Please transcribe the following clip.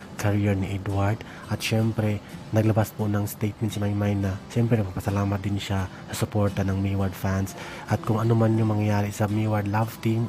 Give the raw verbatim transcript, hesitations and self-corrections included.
career ni Edward. At syempre, naglabas po ng statement si Maymay na syempre magpasalamat din siya sa suporta ng Mayward fans. At kung ano man yung mangyayari sa Mayward Love Team